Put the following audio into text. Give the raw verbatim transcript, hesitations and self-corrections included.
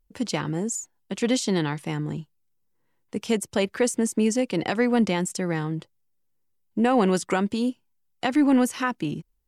Pajamas, a tradition in our family. The kids played Christmas music and everyone danced around. No one was grumpy. Everyone was happy,